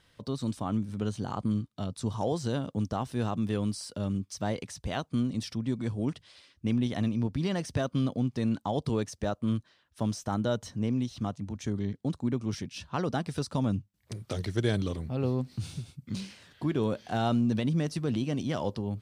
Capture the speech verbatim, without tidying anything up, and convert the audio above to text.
Autos und vor allem über das Laden äh, zu Hause. Und dafür haben wir uns ähm, zwei Experten ins Studio geholt, nämlich einen Immobilienexperten und den Autoexperten vom Standard, nämlich Martin Butschögl und Guido Glušić. Hallo, danke fürs Kommen. Danke für die Einladung. Hallo. Guido, ähm, wenn ich mir jetzt überlege, ein E-Auto